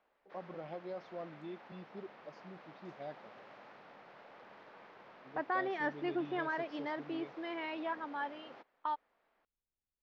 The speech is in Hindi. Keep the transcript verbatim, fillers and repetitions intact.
अब रह गया सवाल ये कि फिर असली खुशी है कहाँ? मतलब पता नहीं पैसे में असली नहीं खुशी है, हमारे सक्सेस इनर में नहीं है। पीस में है या हमारी